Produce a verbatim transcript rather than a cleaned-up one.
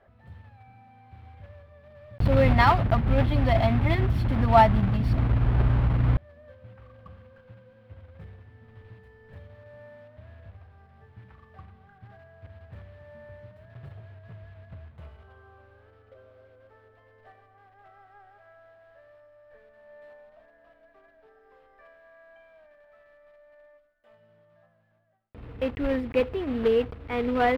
So we're now approaching the entrance to the Wadi Disa. It was getting late, and while